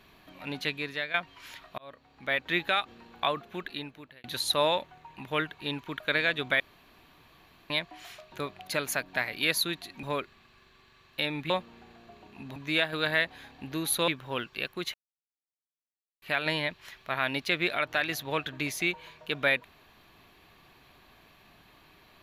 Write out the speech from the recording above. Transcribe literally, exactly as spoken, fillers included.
नीचे गिर जाएगा। और बैटरी का आउटपुट इनपुट है जो सौ वोल्ट इनपुट करेगा, जो बैटरी है तो चल सकता है। ये स्विच वोल्ट एम भी दिया हुआ है दो सौ वोल्ट या कुछ ख्याल नहीं है, पर हाँ नीचे भी अड़तालीस वोल्ट डीसी के बैटरी